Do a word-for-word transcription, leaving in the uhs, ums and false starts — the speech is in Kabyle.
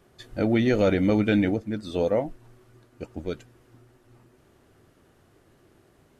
Awi-yi ɣer yimawlan-iw ad ten-id-ẓureɣ, yeqbel.